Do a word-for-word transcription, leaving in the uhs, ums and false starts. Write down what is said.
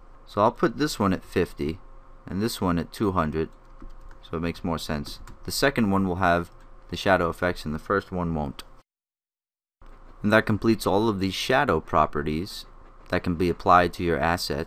So I'll put this one at fifty and this one at two hundred, so it makes more sense. The second one will have the shadow effects and the first one won't. And that completes all of these shadow properties that can be applied to your asset.